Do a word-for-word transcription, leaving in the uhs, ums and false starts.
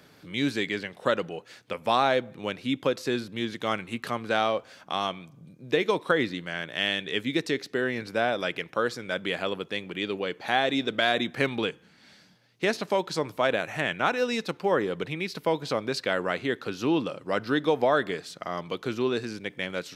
music is incredible. The vibe when he puts his music on and he comes out, um, they go crazy, man. And if you get to experience that like in person, that'd be a hell of a thing. But either way, Paddy the Baddy Pimblett, he has to focus on the fight at hand. Not Ilia Topuria, but he needs to focus on this guy right here, Kazula, Rodrigo Vargas. Um, but Kazula is his nickname. That's